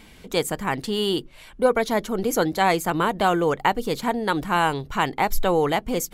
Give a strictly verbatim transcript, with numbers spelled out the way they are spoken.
เจ็ดสถานที่โดยประชาชนที่สนใจสามารถดาวน์โหลดแอปพลิเคชันนำทางผ่าน App Store และ Play